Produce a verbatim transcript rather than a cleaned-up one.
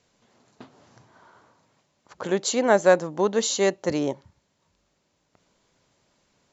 включи назад в будущее три